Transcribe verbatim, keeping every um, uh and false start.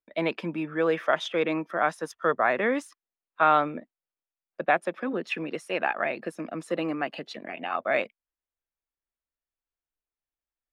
and it can be really frustrating for us as providers. Um, but that's a privilege for me to say that, right? Because I'm, I'm sitting in my kitchen right now, right?